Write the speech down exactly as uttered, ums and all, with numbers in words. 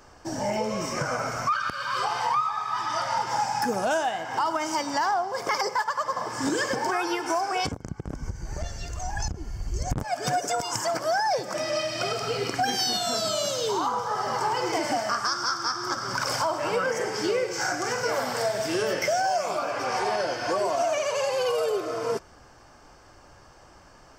Oh. Good. Oh, well, hello. Hello. Where are you going? Where are you going? You're doing so good. Whee! Oh, goodness. Oh, it was a huge swimmer. Good. Good.